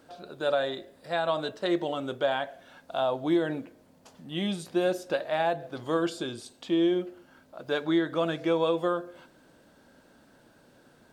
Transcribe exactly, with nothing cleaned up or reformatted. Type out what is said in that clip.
that I had on the table in the back, uh, we are use this to add the verses to uh, that we are going to go over.